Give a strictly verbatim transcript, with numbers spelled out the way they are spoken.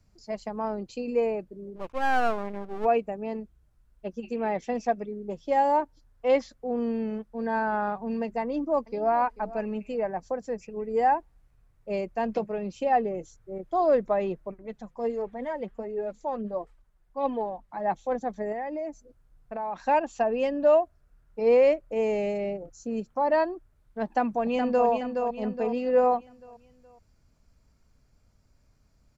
se ha llamado en Chile privilegiada o en Uruguay también legítima defensa privilegiada, es un, una, un mecanismo que va a permitir a las fuerzas de seguridad, eh, tanto provinciales de todo el país, porque esto es código penal, es código de fondo, como a las fuerzas federales, trabajar sabiendo que eh, si disparan no están poniendo, están poniendo en peligro